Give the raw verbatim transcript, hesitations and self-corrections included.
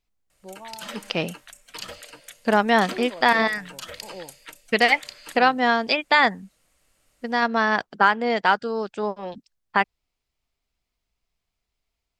뭐가? 오케이. 그러면 좋은 거 일단, 좋아하는 거. 어, 어. 그래? 응. 그러면 일단, 그나마 나는, 나도 좀